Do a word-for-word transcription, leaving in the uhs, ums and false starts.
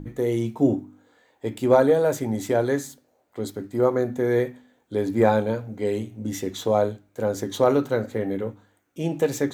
T I Q. Equivale a las iniciales respectivamente de lesbiana, gay, bisexual, transexual o transgénero, intersexual.